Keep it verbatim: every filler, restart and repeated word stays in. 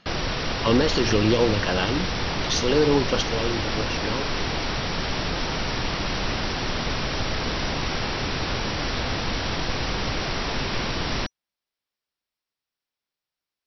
El mes de juliol de cada any se celebra un festival internacional.